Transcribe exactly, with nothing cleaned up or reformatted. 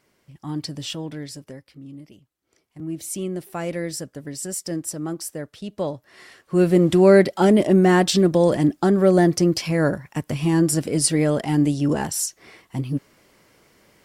onto the shoulders of their community. And we've seen the fighters of the resistance amongst their people who have endured unimaginable and unrelenting terror at the hands of Israel and the U S, and who